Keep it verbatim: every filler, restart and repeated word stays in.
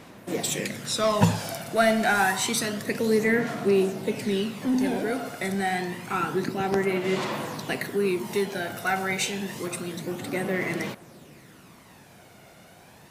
Yesterday. So when uh, she said pick a leader, we picked me in the table group, and then uh, we collaborated. Like we did the collaboration, which means work together, and then